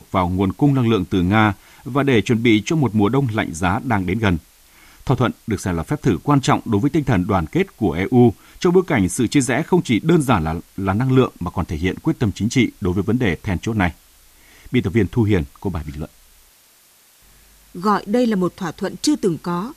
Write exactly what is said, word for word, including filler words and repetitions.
vào nguồn cung năng lượng từ Nga và để chuẩn bị cho một mùa đông lạnh giá đang đến gần. Thỏa thuận được xem là phép thử quan trọng đối với tinh thần đoàn kết của e u trong bối cảnh sự chia rẽ không chỉ đơn giản là, là năng lượng mà còn thể hiện quyết tâm chính trị đối với vấn đề then chốt này. Biên tập viên Thu Hiền có bài bình luận. Gọi đây là một thỏa thuận chưa từng có